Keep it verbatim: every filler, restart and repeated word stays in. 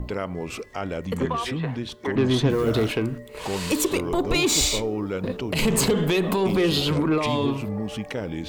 Entramos a la dimensión desconocida con Rodolfo Paola Antonio. It's a bit poopish, lol. Musicales